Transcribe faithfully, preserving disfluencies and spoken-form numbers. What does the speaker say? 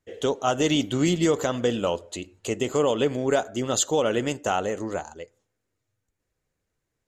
Aderì Duilio Cambellotti, che decorò le mura di una scuola elementare rurale.